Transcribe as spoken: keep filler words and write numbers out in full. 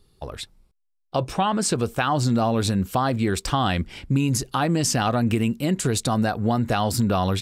dollars. A promise of one thousand dollars in five years' time means I miss out on getting interest on that one thousand dollars